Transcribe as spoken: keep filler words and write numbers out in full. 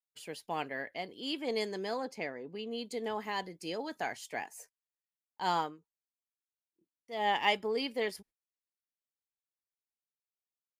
responder, and even in the military, we need to know how to deal with our stress. Um, the, I believe there's